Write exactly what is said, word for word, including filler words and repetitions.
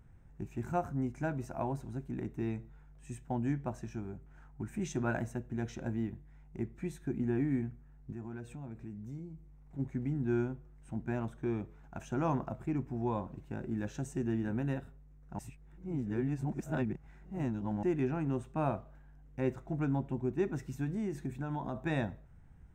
Et fichach nitla bis'aro, c'est pour ça qu'il a été suspendu par ses cheveux. Ou le fiche bal Isa pilak chez Aviv. Et puisqu'il a eu des relations avec les dix concubines de son père, lorsque Avshalom a pris le pouvoir et qu'il a chassé David Améler, il a eu son destin arrivé. Et les gens ils n'osent pas être complètement de ton côté parce qu'ils se disent que finalement un père